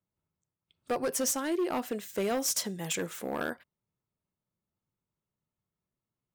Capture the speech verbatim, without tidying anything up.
But what society often fails to measure for